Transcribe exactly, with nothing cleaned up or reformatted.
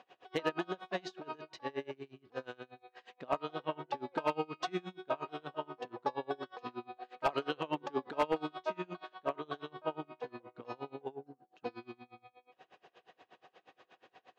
hit him in the face with a tater. Got a home to go to, got a home to go to, got a home to go to, got a little home to go to.